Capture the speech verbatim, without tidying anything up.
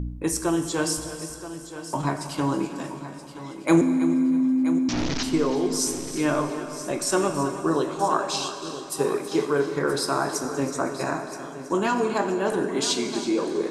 It's gonna just, it's gonna just, don't have to kill anything. And, and, and kills, you know, like some of them are really harsh to get rid of parasites and things like that. Well, now we have another issue to deal with.